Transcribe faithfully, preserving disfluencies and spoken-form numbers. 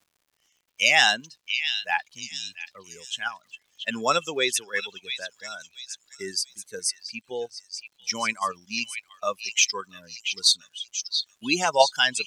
And that can be a real challenge. And one of the ways that we're able to get that done is because people join our League of Extraordinary Listeners. We have all kinds of